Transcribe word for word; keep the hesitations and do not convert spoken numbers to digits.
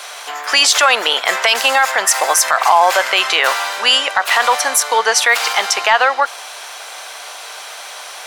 Please join me in thanking our principals for all that they do. We are Pendleton School District, and together we're